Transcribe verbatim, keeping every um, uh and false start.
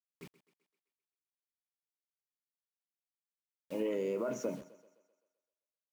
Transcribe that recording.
Eh, Barça.